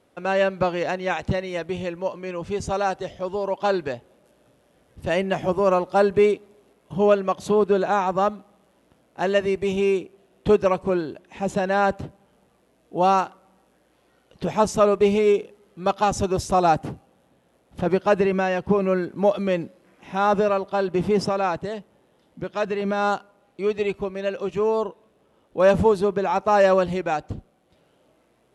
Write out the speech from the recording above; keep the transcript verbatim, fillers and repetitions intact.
ما ينبغي أن يعتني به المؤمن في صلاته حضور قلبه، فإن حضور القلب هو المقصود الأعظم الذي به تدرك الحسنات وتحصل به مقاصد الصلاة. فبقدر ما يكون المؤمن حاضر القلب في صلاته بقدر ما يدرك من الأجور ويفوز بالعطايا والهبات.